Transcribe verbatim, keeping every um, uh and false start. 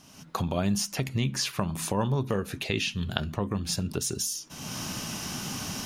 Combines techniques from formal verification and program synthesis.